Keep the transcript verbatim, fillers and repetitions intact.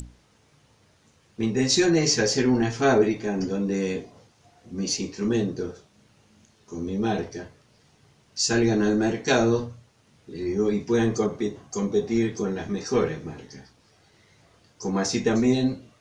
Mi intención es hacer una fábrica en donde mis instrumentos, con mi marca, salgan al mercado, le digo, y puedan competir con las mejores marcas. Como así también